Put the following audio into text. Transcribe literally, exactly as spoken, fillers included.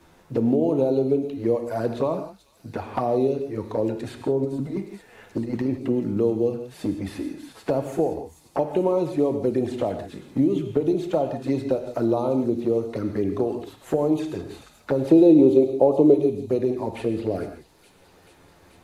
The more relevant your ads are, the higher your quality score will be, leading to lower C P Cs. Step four. Optimize your bidding strategy. Use bidding strategies that align with your campaign goals. For instance, consider using automated bidding options like